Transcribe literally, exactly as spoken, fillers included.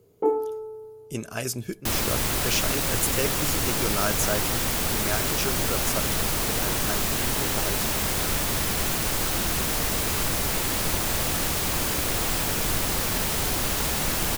In Eisenhüttenstadt erscheint als tägliche Regionalzeitung die Märkische Ruderzeitung mit einem einzigen Gehalt.